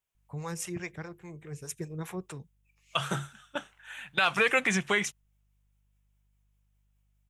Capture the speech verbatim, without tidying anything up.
¿Cómo así, Ricardo, que me, que me estás pidiendo una foto? No, pero yo creo que se fue